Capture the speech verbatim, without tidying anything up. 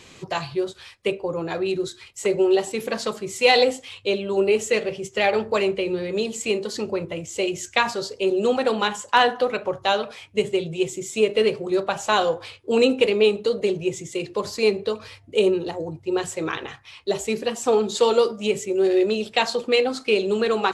contagios de coronavirus. Según las cifras oficiales, el lunes se registraron cuarenta y nueve mil ciento cincuenta y seis casos, el número más alto reportado desde el diecisiete de julio pasado, un incremento del dieciséis por ciento en la última semana. Las cifras son solo diecinueve mil casos menos que el número más